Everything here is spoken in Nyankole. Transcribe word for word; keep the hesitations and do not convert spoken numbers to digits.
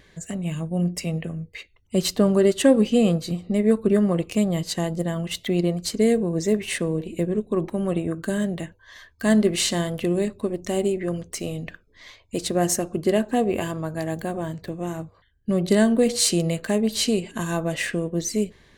Nihabwa omutindo mubi. Ekitongore ky'obuhingi n'ebyokurya omuri Kenya kyagira ngu kitwire nikireebuuza ebicoori ebirikuruga omuri Uganda kandi bishangirwe ku bitari by'omutindo ekibaasa kugira akabi aha magara g'abantu baabo. Noogira ngu eki kiine kabi ki aha bashuubuzi?